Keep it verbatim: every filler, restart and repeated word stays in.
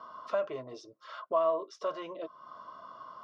Fabianism while studying at